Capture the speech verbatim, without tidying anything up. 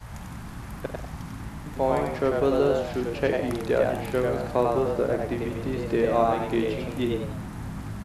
Foreign travelers should check if their insurance covers the activities they are engaging in.